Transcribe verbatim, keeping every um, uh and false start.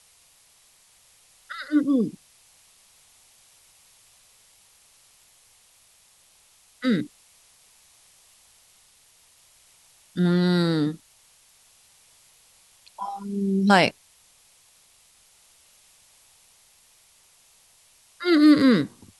うんうんうん。うん。うーん。あーはい。うんうんうん。